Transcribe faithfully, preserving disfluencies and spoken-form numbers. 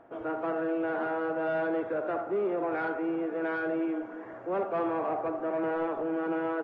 فقرنا ذلك تقدير العزيز العليم. والقمر قدرناه منازل